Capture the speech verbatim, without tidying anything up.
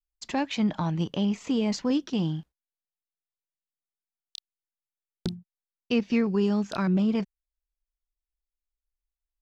Instruction on the A C S Wiki. If your wheels are made of